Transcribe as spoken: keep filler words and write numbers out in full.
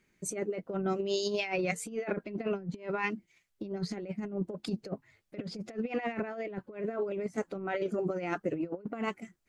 la economía y así de repente nos llevan y nos alejan un poquito, pero si estás bien agarrado de la cuerda vuelves a tomar el rumbo de, ah, pero yo voy para acá.